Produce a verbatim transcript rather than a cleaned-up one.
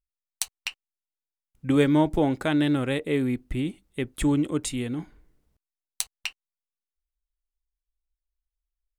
Dwe mopong' ka nenore e wi pi e chuny otieno.